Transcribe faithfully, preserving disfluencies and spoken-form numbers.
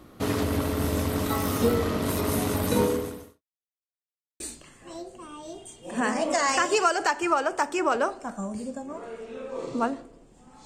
হ্যাঁ তাকিয়ে বলো তাকিয়ে বলো তাকিয়ে বলো তাকাও দিকে তাকাও বল